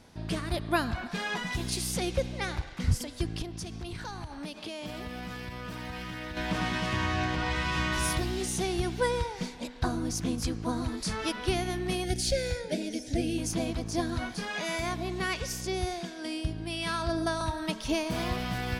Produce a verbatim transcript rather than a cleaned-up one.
Got it wrong. Can't you say goodnight so you can take me home again? 'Cause when you say you will, it always means you won't. You're giving me the chill, baby, please, baby, don't. Every night you still leave me all alone, me care.